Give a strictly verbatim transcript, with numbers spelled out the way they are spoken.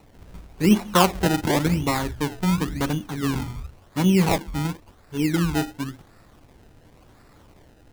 Please stop the recording by pressing this button again when you have finished reading this sentence.